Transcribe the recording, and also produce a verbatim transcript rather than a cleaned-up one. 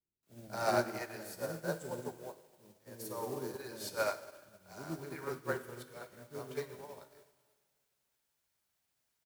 Uh, it is, uh, that's what we want. And so it is, uh, uh, we need to really pray for this country. I'm taking